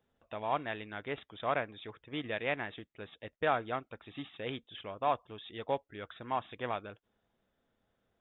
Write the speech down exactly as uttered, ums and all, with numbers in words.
Annelinna keskuse arendusjuht Viljar Jänes ütles, et peagi antakse sisse ehitusloa taotlus ja kopp lüüakse maasse kevadel.